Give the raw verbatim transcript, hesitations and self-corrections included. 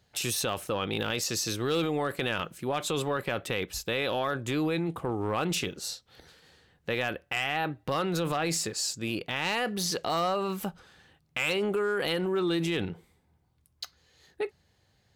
yourself, though. I mean, ISIS has really been working out. If you watch those workout tapes, they are doing crunches. They got ab buns of ISIS, the abs of anger and religion.